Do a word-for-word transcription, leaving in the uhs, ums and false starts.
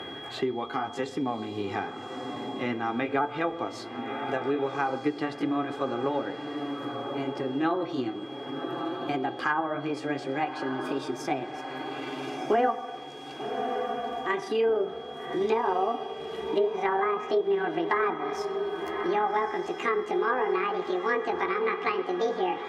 see what kind of testimony he had. And uh, may God help us that we will have a good testimony for the Lord. And to know him and the power of his resurrection, Ephesians says. Well, as you know, this is our last evening of revivals. You're welcome to come tomorrow night if you want to, but I'm not planning to be here.